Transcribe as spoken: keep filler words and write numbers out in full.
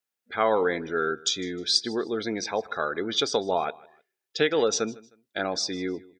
Power Ranger to Stuart losing his health card. It was just a lot. Take a listen, and I'll see you